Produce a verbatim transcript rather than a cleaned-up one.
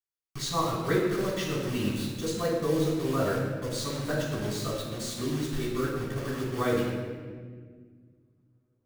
He saw a great collection of leaves, just like those of the letter, of some vegetable substance, smooth as paper and covered with writing.